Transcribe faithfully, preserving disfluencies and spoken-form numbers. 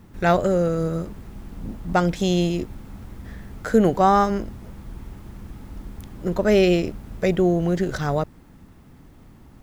แล้วเออบางทีคือหนูก็หนูก็ไปไปดูมือถือเขาอะ